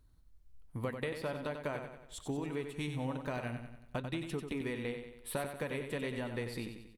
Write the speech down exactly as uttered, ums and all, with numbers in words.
ਵੱਡੇ ਸਰ ਦਾ ਘਰ ਸਕੂਲ ਵਿੱਚ ਹੀ ਹੋਣ ਕਾਰਨ ਅੱਧੀ ਛੁੱਟੀ ਵੇਲੇ ਸਰ ਘਰੇ ਚਲੇ ਜਾਂਦੇ ਸੀ.